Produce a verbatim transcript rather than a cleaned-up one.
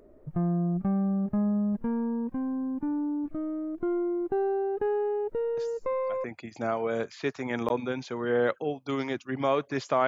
I think he's now uh, sitting in London, so we're all doing it remote this time.